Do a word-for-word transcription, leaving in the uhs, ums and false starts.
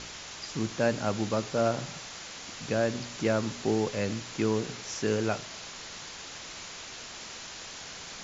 Sultan Abu Bakar, Gan Thiam Poh and Teo Ser Luck.